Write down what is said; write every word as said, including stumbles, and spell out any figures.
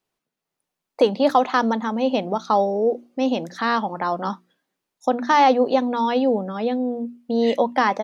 สิ่งที่เขาทำมันทำให้เห็นว่าเขาไม่เห็นค่าของเราเนาะ คนไข้อายุยังน้อยอยู่เนาะ ยังมีโอกาสจะ